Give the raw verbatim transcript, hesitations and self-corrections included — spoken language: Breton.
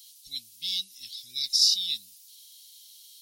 Poent bihan er c'hallag sien.